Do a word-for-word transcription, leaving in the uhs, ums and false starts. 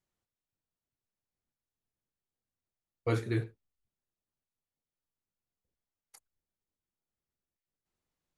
Pode crer.